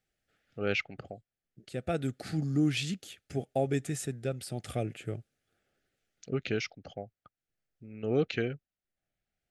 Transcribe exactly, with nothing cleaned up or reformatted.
Ouais, je comprends. Donc il n'y a pas de coup logique pour embêter cette dame centrale, tu vois. Ok, je comprends. Mm, ok.